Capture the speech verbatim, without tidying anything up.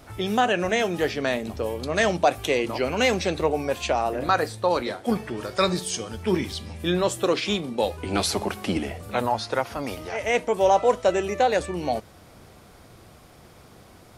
Il mare non è un giacimento, non è un parcheggio, no. non è un centro commerciale. Il mare è storia, cultura, tradizione, turismo. Il nostro cibo. Il nostro cortile. La nostra famiglia. È, è proprio la porta dell'Italia sul mondo.